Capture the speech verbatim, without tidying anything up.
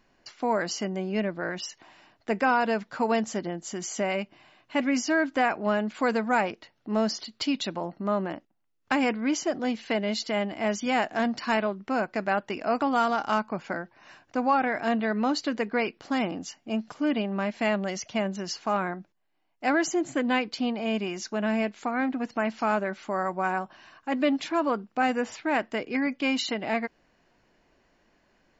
force in the universe, the God of coincidences, say, had reserved that one for the right, most teachable moment. I had recently finished an as yet untitled book about the Ogallala Aquifer, the water under most of the Great Plains, including my family's Kansas farm. Ever since the nineteen eighties, when I had farmed with my father for a while, I'd been troubled by the threat that irrigation agriculture